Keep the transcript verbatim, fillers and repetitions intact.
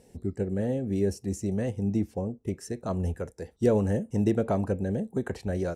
Computer में V S D C में Hindi font ठीक से काम नहीं करते या उन्हें हिंदी में काम करने में कोई कठिनाई आती है।